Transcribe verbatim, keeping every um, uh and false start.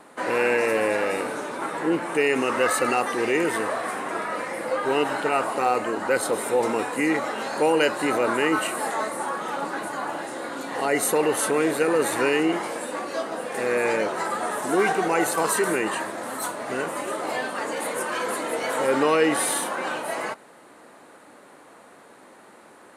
é, um tema dessa natureza, quando tratado dessa forma aqui, coletivamente, as soluções elas vêm é, muito mais facilmente, né? É, nós